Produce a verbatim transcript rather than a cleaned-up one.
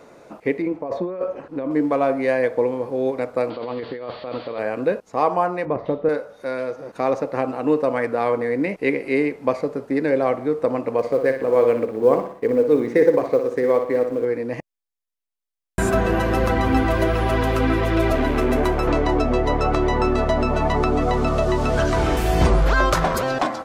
හෙටින් පසුව ගම්බින් බලා ගිය අය කොළඹ හෝ නැත්නම් තමන්ගේ සේවාස්ථාන කරා යන්න සාමාන්‍ය බස් රථ කාලසටහන් අනුව තමයි ධාවනය වෙන්නේ. ඒ ඒ බස් රථ තියෙන වෙලාවට ගියොත් තමන්ට බස් රථයක් ලබා ගන්න පුළුවන්. එහෙම නැත්නම් විශේෂ බස් රථ සේවා ක්‍රියාත්මක වෙන්නේ නැහැ.